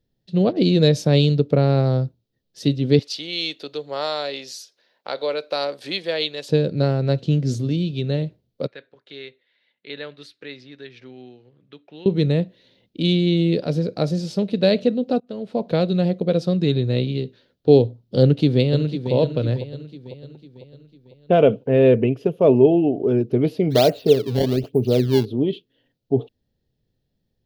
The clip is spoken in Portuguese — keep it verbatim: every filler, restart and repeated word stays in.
Continua aí, né, saindo pra se divertir e tudo mais. Agora tá vive aí nessa na na Kings League, né, até porque ele é um dos presídios do do clube, né, e a sen a sensação que dá é que ele não tá tão focado na recuperação dele, né, e, pô, ano que vem, ano de Copa, né. Cara, é, bem que você falou, eh, teve esse embate eh, realmente com o Jorge Jesus, porque